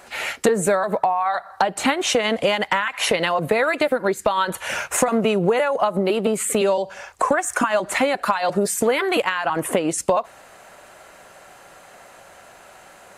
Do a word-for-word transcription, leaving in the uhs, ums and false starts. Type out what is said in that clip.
deserve our attention and action. Now, a very different response from the widow of Navy SEAL Chris Kyle, Taya Kyle, who slammed the ad on Facebook.